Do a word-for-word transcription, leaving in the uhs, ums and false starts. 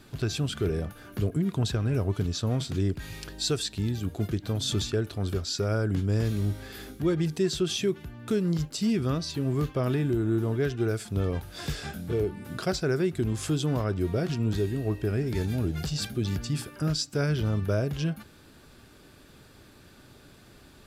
orientations scolaires, dont une concernait la reconnaissance des soft skills ou compétences sociales transversales, humaines ou, ou habiletés socio-cognitives, hein, si on veut parler le, le langage de l'A F N O R. Euh, grâce à la veille que nous faisons à Radio Badge, nous avions repéré également le dispositif Un stage, un badge,